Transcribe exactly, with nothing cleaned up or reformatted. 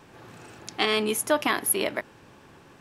And you still can't see it very